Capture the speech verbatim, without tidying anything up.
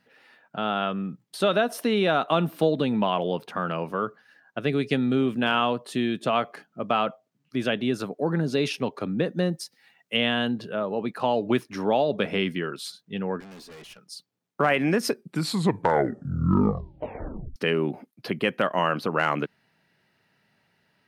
Um, so that's the uh, unfolding model of turnover. I think we can move now to talk about these ideas of organizational commitment and uh, what we call withdrawal behaviors in organizations. Right, and this this is about to to get their arms around the